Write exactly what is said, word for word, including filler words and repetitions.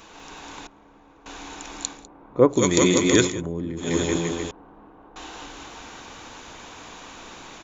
Как умереть без боли?